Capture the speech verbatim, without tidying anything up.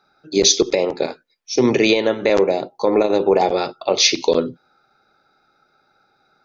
I estopenca, somrient en veure com la devorava el xicon.